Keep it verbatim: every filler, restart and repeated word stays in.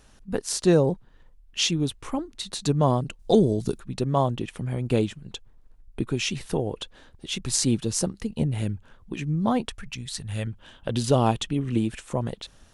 But still, she was prompted to demand all that could be demanded from her engagement, because she thought that she perceived a something in him which might produce in him a desire to be relieved from it.